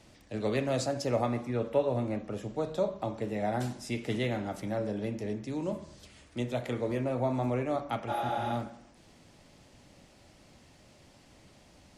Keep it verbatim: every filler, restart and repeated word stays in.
El gobierno de Sánchez los ha metido todos en el presupuesto, aunque llegarán, si es que llegan a final del veinte veintiuno, mientras que el gobierno de Juanma Moreno ha presentado...